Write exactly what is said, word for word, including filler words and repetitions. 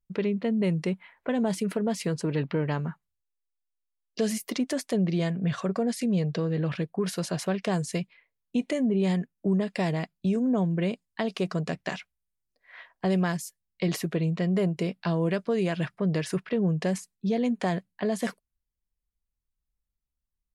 superintendente para más información sobre el programa. Los distritos tendrían mejor conocimiento de los recursos a su alcance y tendrían una cara y un nombre al que contactar. Además, el superintendente ahora podía responder sus preguntas y alentar a las escuelas